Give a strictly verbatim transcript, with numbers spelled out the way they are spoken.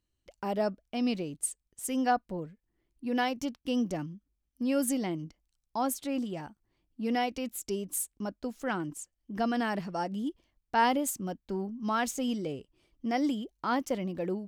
Arab Emirates, Singapore, United Kingdom, New Zealand, Australia, United States ಮತ್ತು France (ಗಮನಾರ್ಹವಾಗಿ Paris ಮತ್ತು Marseille) ನಲ್ಲಿ ಆಚರಣೆಗಳು